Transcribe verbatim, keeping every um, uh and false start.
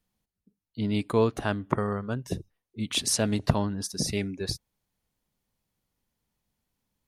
In equal temperament, each semitone is the same distance.